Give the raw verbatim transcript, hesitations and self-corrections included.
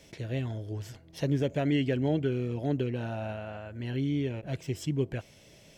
éclairé en rose. Ça nous a permis également de rendre la mairie accessible aux personnes.